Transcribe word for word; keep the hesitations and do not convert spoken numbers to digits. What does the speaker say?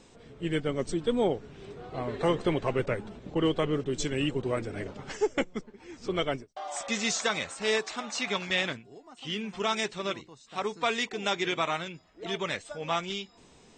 いい値段がついても、あの高くても食べたいと。これを食べるといちねんいいことがあるんじゃないかと。そんな感じです。築地시장의 새해 참치 경매에는 긴 불황의 터널이 하루빨리 끝나기를 바라는 일본의 소망이